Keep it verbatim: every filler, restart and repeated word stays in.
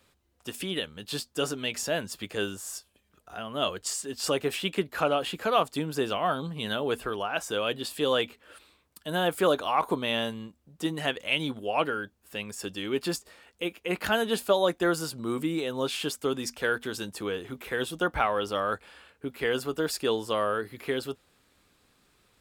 defeat him. It just doesn't make sense because I don't know. It's it's like if she could cut off, she cut off Doomsday's arm, you know, with her lasso. I just feel like, and then I feel like Aquaman didn't have any water things to do. It just, it, it kind of just felt like there was this movie and let's just throw these characters into it. Who cares what their powers are? Who cares what their skills are? Who cares what